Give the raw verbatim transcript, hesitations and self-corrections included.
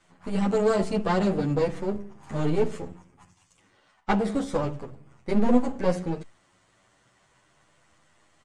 तो यहाँ पर हुआ इसकी पावर है वन बाई फोर और ये फोर। अब इसको सॉल्व करो, इन दोनों को प्लस करो,